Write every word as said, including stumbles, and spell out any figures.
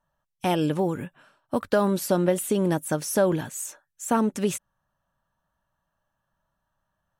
älvor och de som välsignats av Solas, samt vissa